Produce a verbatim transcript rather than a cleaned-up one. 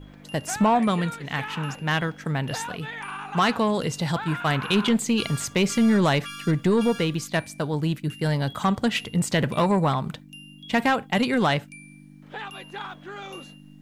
that small moments and actions matter tremendously. My goal is to help you find agency and space in your life through doable baby steps that will leave you feeling accomplished instead of overwhelmed. Check out Edit Your Life. Help me, Tom Cruise!